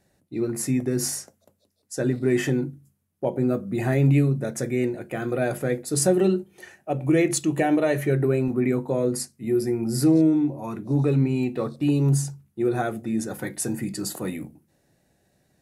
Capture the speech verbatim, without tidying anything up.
You will see this celebration popping up behind you. That's again a camera effect. So several upgrades to camera if you're doing video calls using Zoom or Google Meet or Teams. You will have these effects and features for you.